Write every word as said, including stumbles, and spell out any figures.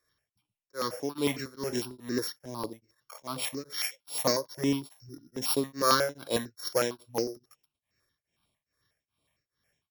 There are four major villages in the municipality: Clutchless, Saltines, Misselmeyer, and Fransbold.